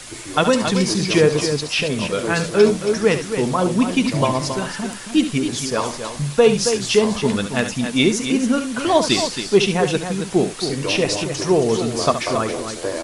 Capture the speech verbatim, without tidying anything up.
I went to Missus Jervis's chamber, and oh dreadful, my wicked master had hid himself, base gentleman as he is, in her closet, where she has a few books in chest of drawers and such like.